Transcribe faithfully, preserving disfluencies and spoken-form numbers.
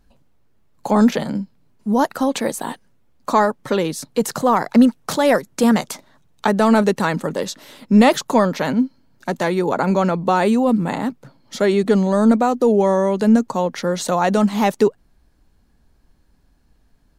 Cornjin. What culture is that? Car, please. It's Clar. I mean, Claire, damn it. I don't have the time for this. Next Cornjin, I tell you what, I'm gonna buy you a map so you can learn about the world and the culture so I don't have to